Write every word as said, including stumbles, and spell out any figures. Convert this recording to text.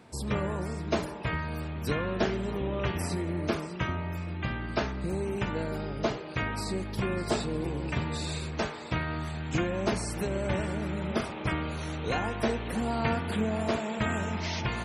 Don't even want to. Hey now, take your change. Dressed up like a car crash.